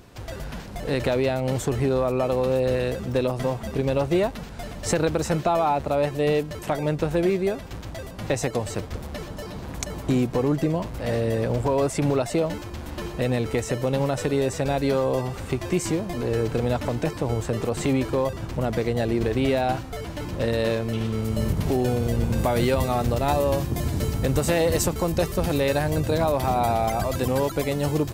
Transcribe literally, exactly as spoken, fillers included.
eh, que habían surgido a lo largo de, de los dos primeros días, se representaba a través de fragmentos de vídeo ese concepto. Y por último, eh, un juego de simulación en el que se ponen una serie de escenarios ficticios de determinados contextos, un centro cívico, una pequeña librería, eh, un pabellón abandonado. Entonces esos contextos le eran entregados a de nuevo pequeños grupos